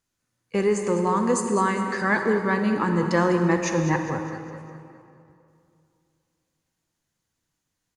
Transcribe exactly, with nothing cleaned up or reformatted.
It is the longest line currently running on the Delhi Metro network.